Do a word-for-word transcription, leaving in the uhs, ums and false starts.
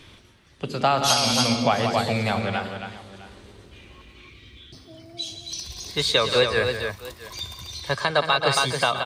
不知道他能不能拐一只公鸟回来。是小鸽子，他看到八个西少。